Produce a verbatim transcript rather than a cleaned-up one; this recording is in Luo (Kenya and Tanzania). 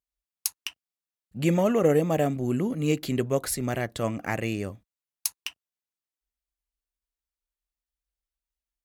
Gima oluorore marambulu ni e kind boksi maratong' ariyo.